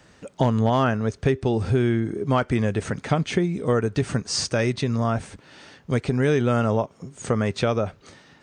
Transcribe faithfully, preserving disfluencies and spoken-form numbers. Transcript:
online with people who might be in a different country or at a different stage in life. We can really learn a lot from each other.